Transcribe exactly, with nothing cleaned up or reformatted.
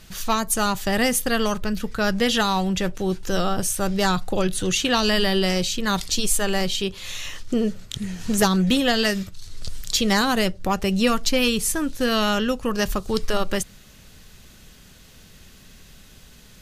fața ferestrelor, pentru că deja au început uh, să dea colțul și lalelele, și narcisele, și uh, zambilele. Cine are, poate ghiocei, sunt uh, lucruri de făcut uh, pe